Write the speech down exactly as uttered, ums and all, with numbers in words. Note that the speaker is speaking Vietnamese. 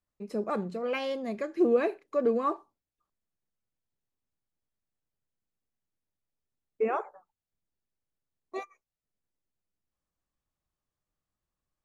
chống ẩm cho len này các thứ ấy, có đúng không? Thế á?